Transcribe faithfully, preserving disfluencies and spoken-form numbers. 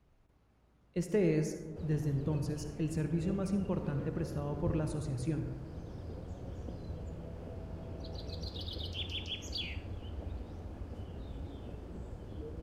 Este es, desde entonces, el servicio más importante prestado por la asociación.